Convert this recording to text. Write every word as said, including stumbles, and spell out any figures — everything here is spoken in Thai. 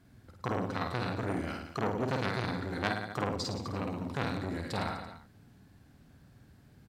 กรมข่าวทหารเรือกรมยุทธการทหารเรือและกรมส่งกำลังบำรุงทหารเรือจาก